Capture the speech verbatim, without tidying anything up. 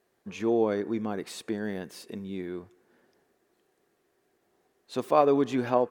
joy we might experience in you. So, Father, would you help